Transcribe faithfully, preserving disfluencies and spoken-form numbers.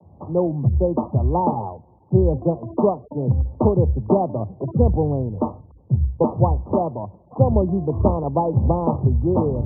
No mistakes allowed. Here's the instructions. Put it together. It's simple, ain't it? But quite clever. Some of you been trying to write rhymes for years.